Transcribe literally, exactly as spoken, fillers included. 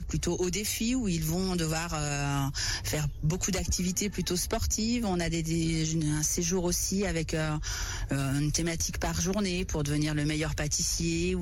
plutôt haut défi où ils vont devoir euh, faire beaucoup d'activités plutôt sportives. On a des, des, un séjour aussi avec euh, une thématique par journée pour devenir le meilleur pâtissier.